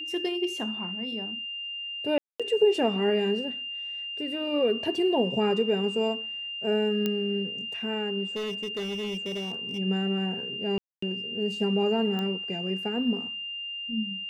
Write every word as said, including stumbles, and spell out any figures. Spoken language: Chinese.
就跟一个小孩儿一样。对，就跟小孩儿一样，是就就他听懂话，就比方说，嗯，他你说就比方说你说的，你妈妈要嗯想包让你妈妈给他喂饭嘛。嗯。